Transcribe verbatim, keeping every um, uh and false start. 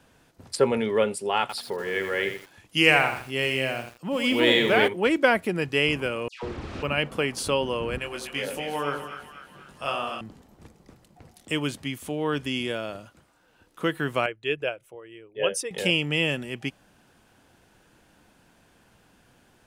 someone who runs laps for you, right? Yeah, yeah, yeah. Well, even way, back, way, way back in the day, though, when I played solo, and it was before, um, it was before the uh, Quick Revive did that for you. Yeah, Once it yeah. came in, it became